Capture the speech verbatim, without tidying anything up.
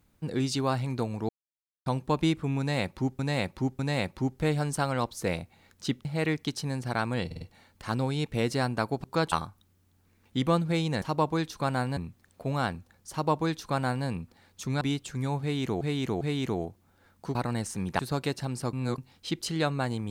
의지와 행동으로 정법이 부문의 부분의 부분의 부패 현상을 없애 집해를 끼치는 사람을 단호히 배제한다고 바꿔줘. 이번 회의는 사법을 주관하는 공안, 사법을 주관하는 중합이 중요회의로 회의로 회의로 구 발언했습니다. 주석에 참석은 십칠 년 만입니다.